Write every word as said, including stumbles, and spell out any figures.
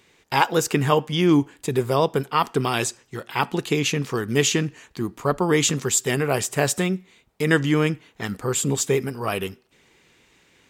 Atlas can help you to develop and optimize your application for admission through preparation for standardized testing, interviewing, and personal statement writing.